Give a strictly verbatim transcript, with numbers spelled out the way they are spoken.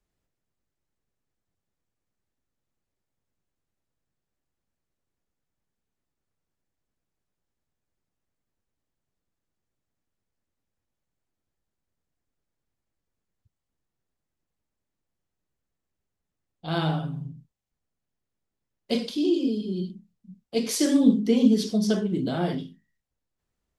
Ah, é que é que você não tem responsabilidade.